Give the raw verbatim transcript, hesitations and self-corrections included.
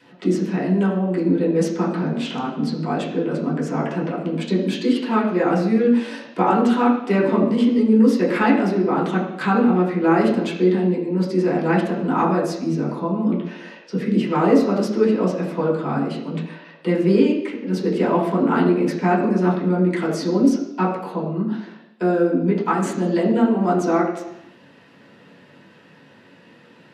Diese Veränderung gegenüber den Westbalkanstaaten zum Beispiel, dass man gesagt hat, ab einem bestimmten Stichtag, wer Asyl beantragt, der kommt nicht in den Genuss, wer kein Asyl beantragt, kann aber vielleicht dann später in den Genuss dieser erleichterten Arbeitsvisa kommen. Und soviel ich weiß, war das durchaus erfolgreich. Und der Weg, das wird ja auch von einigen Experten gesagt, über Migrationsabkommen äh, mit einzelnen Ländern, wo man sagt,